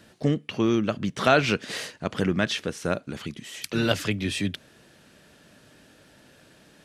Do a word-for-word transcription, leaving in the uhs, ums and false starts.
contre l'arbitrage après le match face à l'Afrique du Sud. L'Afrique du Sud.